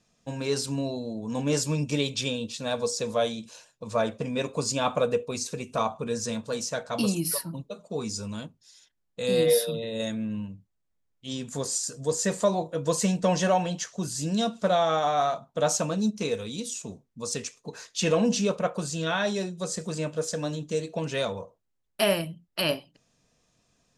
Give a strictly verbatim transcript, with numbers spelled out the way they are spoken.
no mesmo, no mesmo ingrediente, né? Você vai, vai primeiro cozinhar para depois fritar, por exemplo, aí você acaba sujando Isso, muita coisa, né? isso. É, e você, você falou, você então geralmente cozinha para para a semana inteira, isso? Você tipo, tira um dia para cozinhar e aí você cozinha para a semana inteira e congela. É, é.